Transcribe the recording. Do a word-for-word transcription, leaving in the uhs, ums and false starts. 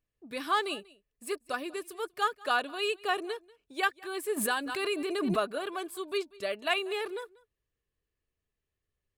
بہانٕے ز تۄہہ دژوٕ کانٛہہ کاروٲیی کرنہٕ یا کٲنٛسہ زانٛکٲری دنہٕ بغٲر منصوبٕچ ڈیڈ لاین نیرنہٕ۔